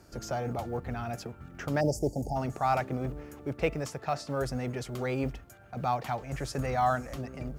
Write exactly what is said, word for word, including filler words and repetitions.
Excited about working on it. It's a tremendously compelling product, and we've, we've taken this to customers and they've just raved about how interested they are in, in, in